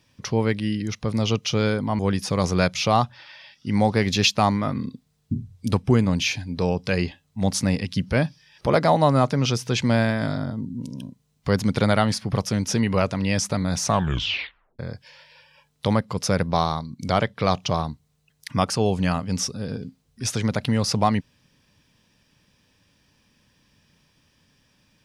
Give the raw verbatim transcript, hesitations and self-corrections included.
człowiek i już pewne rzeczy mam woli coraz lepsza i mogę gdzieś tam dopłynąć do tej mocnej ekipy. Polega ona na tym, że jesteśmy, powiedzmy, trenerami współpracującymi, bo ja tam nie jestem sam. Tomek Kocerba, Darek Klacza, Max Ołownia, więc jesteśmy takimi osobami.